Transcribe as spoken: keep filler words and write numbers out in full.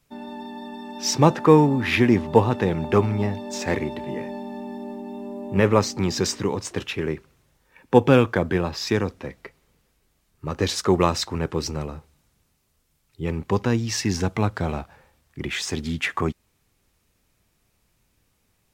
S matkou žili v bohatém domě dcery dvě. Nevlastní sestru odstrčili. Popelka byla sirotek. Mateřskou lásku nepoznala. Jen potají si zaplakala, když srdíčko